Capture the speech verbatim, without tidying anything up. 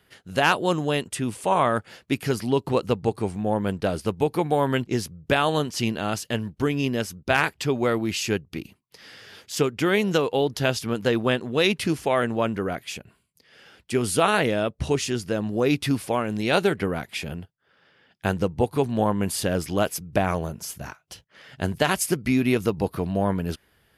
That one went too far because look what the Book of Mormon does. The Book of Mormon is balancing us and bringing us back to where we should be. So during the Old Testament, they went way too far in one direction. Josiah pushes them way too far in the other direction, and the Book of Mormon says, let's balance that. And that's the beauty of the Book of Mormon is